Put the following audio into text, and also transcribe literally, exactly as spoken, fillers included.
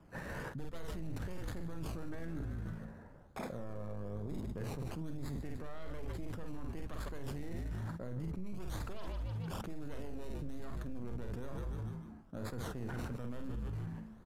de passer une très très bonne semaine. Euh, oui, bah surtout n'hésitez pas à liker, commenter, partager. Euh, dites-nous votre score, est-ce que vous arrivez à être meilleur que nos gladiateurs. euh, ça, serait, ça serait pas mal.